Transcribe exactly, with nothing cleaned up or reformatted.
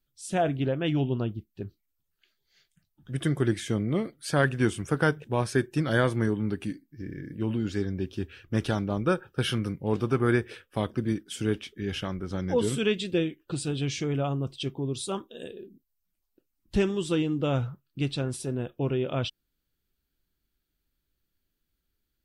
sergileme yoluna gittim. Bütün koleksiyonunu sergiliyorsun. Fakat bahsettiğin Ayazma yolundaki e, yolu üzerindeki mekandan da taşındın. Orada da böyle farklı bir süreç yaşandı zannediyorum. O süreci de kısaca şöyle anlatacak olursam e, Temmuz ayında geçen sene orayı açtım.